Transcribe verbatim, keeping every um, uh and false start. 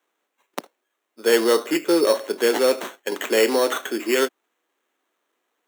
They were people of the desert and clamored to hear